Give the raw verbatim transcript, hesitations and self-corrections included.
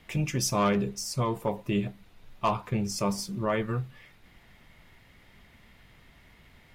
countryside south of the Arkansas River.